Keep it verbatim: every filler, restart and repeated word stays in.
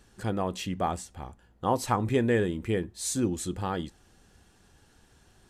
看到七八十趴，然后长片类的影片四五十趴以上。